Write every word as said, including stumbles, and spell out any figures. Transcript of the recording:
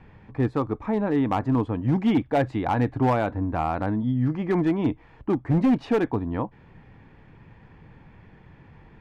그래서 그 파이널 A 마지노선 육 위까지 안에 들어와야 된다라는 이 육 위 경쟁이 또 굉장히 치열했거든요.